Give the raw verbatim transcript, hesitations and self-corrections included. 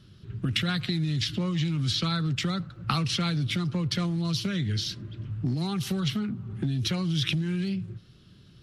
We're tracking the explosion of a Cybertruck outside the Trump Hotel in Las Vegas. Law enforcement and the intelligence community